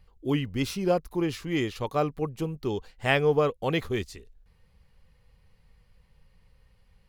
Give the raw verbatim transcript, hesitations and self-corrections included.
ওই বেশি রাত করে শুয়ে সকাল পর্যন্ত হ্যাংওভার অনেক হয়েছে